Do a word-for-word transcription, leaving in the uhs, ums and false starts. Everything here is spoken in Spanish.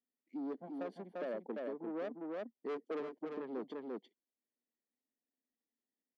y es más fácil para cualquier lugar, lugar es por ejemplo tres leches.